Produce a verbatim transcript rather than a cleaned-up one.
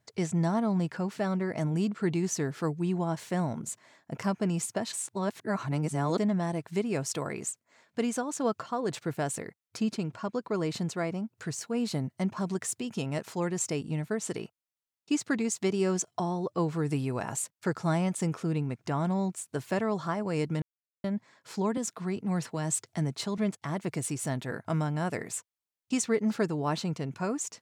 is not only co-founder and lead producer for Wiwa Films, a company specialized in cinematic video stories, but he's also a college professor teaching public relations writing, persuasion, and public speaking at Florida State University. He's produced videos all over the U S for clients including McDonald's, the Federal Highway Administration, Florida's Great Northwest, and the Children's Advocacy Center, among others. He's written for The Washington Post,